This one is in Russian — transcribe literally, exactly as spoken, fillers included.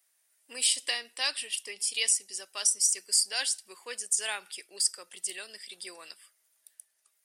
Мы считаем также, что интересы безопасности государств выходят за рамки узко определенных регионов.